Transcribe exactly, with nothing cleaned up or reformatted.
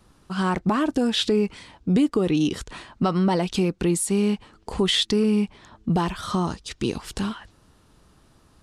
غر برداشته بگریخت و ملکه ابریزه کشته بر خاک بیفتاد.